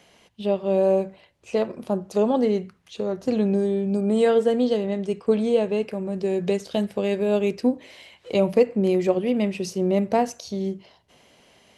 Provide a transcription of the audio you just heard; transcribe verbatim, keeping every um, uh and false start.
Genre, euh, clair- enfin, vraiment des, genre, tu sais, le- nos, nos meilleurs amis, j'avais même des colliers avec en mode euh, best friend forever et tout. Et en fait, mais aujourd'hui, même, je sais même pas ce qui.